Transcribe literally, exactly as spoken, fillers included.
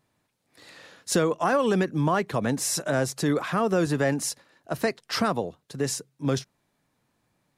So I will limit my comments as to how those events affect travel to this most